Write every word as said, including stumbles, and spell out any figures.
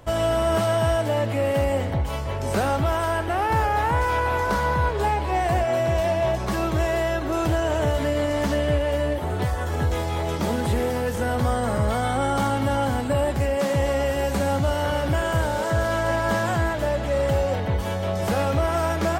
लगे ज़माना लगे तुम्हें भुलाने में, मुझे ज़माना लगे ज़माना लगे ज़माना।